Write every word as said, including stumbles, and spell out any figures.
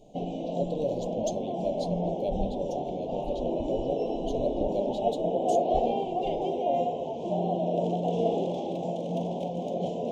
Totes les responsabilitats aplicables als obligatòries de la taula són aplicables als acords.